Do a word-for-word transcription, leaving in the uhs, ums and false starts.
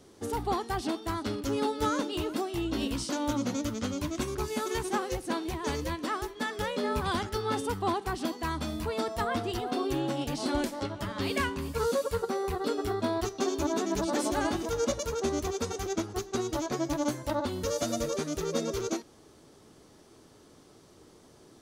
să pot ajuta, eu m-am voinișor. Cum eu vreau să viața mea, na na na na na, numai să pot ajuta, cu eu tati voinișor. Hai da!